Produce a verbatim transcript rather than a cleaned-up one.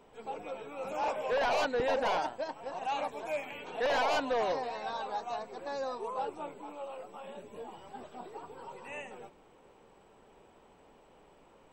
¿Qué grabando, idiota? ¿Qué grabando?